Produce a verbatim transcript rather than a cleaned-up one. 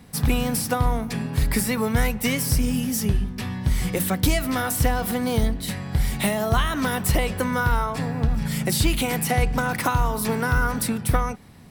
Being stoned, cause it would make this easy. If I give myself an inch, hell, I might take them all. And she can't take my calls when I'm too drunk.